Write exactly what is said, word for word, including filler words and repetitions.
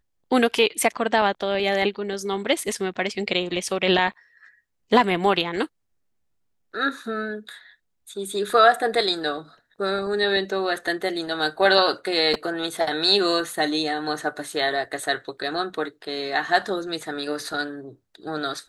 Uno que se acordaba todavía de algunos nombres, eso me pareció increíble sobre la, la memoria, ¿no? Ujú. Sí, sí, fue bastante lindo. Fue un evento bastante lindo. Me acuerdo que con mis amigos salíamos a pasear a cazar Pokémon porque, ajá, todos mis amigos son unos